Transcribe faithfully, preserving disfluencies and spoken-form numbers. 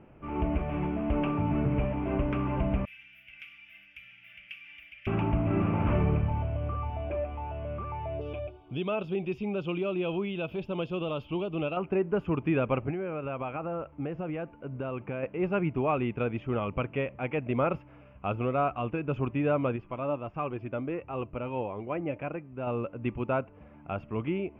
Dimarts vint-i-cinc de juliol i avui la Festa Major de l'Espluga donarà el tret de sortida per primera vegada més aviat del que és habitual i tradicional, perquè aquest dimarts es donarà el tret de sortida amb la disparada de salves i també el pregó, enguany a càrrec del diputat espluguí